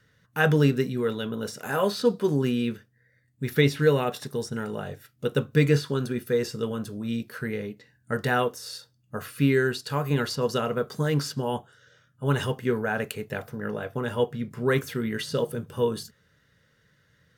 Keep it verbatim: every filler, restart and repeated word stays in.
I believe that you are limitless. I also believe we face real obstacles in our life, but the biggest ones we face are the ones we create. Our doubts, our fears, talking ourselves out of it, playing small. I want to help you eradicate that from your life. I want to help you break through your self-imposed